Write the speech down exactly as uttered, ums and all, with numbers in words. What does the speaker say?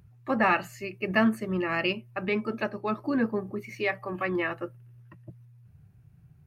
Può darsi che Dan Seminari abbia incontrato qualcuno con cui si sia accompagnato.